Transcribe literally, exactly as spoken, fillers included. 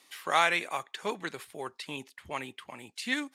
Friday, October the fourteenth, twenty twenty-two.